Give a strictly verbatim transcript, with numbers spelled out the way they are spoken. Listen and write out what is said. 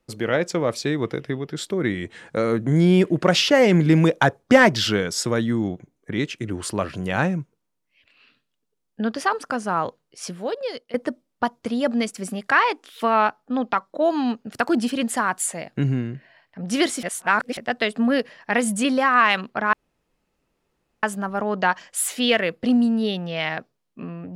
разбирается во всей вот этой вот истории. Не упрощаем ли мы опять же свою речь или усложняем? Ну, ты сам сказал, сегодня эта потребность возникает в, ну, таком, в такой дифференциации. Угу. Там, диверсификация, да, то есть мы разделяем разного рода сферы применения